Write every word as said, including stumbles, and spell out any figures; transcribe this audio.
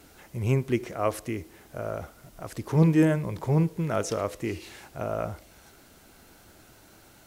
im Hinblick auf die, äh, auf die Kundinnen und Kunden, also auf die, äh,